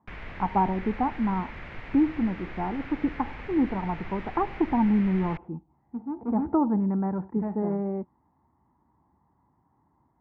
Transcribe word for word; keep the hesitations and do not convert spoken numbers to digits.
απαραίτητα να πείσουμε τους άλλους ότι αυτή είναι η πραγματικότητα, άσχετα αν είναι ή όχι. Mm-hmm, και mm-hmm. αυτό δεν είναι μέρος της, ε,